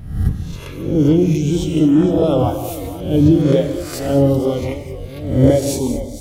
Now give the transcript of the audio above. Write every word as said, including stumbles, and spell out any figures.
médecine